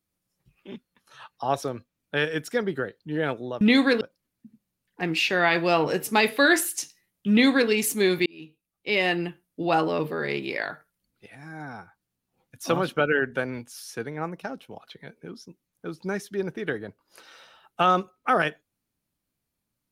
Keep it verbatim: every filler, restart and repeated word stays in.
Awesome. It's going to be great. You're going to love new it. Re- I'm sure I will. It's my first new release movie in well over a year. Yeah. It's so awesome. Much better than sitting on the couch watching it. It was, it was nice to be in the theater again. Um, all right.